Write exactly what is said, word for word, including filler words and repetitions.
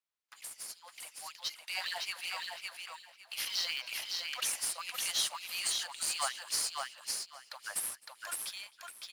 Por si só o tremor de terra revelou Ifigênia, por si só fechou a vista dos olhos. Por quê? Por quê?